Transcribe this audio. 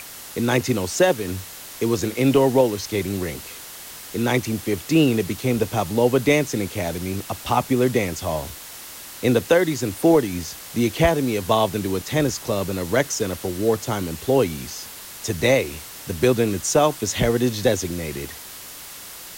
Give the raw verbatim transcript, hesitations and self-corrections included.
In nineteen oh seven, it was an indoor roller skating rink. In nineteen fifteen, it became the Pavlova Dancing Academy, a popular dance hall. In the thirties and forties, the academy evolved into a tennis club and a rec center for wartime employees. Today, the building itself is heritage designated.